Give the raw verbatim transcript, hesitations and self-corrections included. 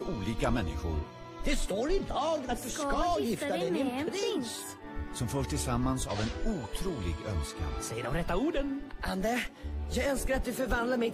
olika människor. Det står i lag att du ska, ska gifta dig med en prins. Som förs tillsammans av en otrolig önskan. Säg de rätta orden. Ande, jag önskar att du förvandlar mig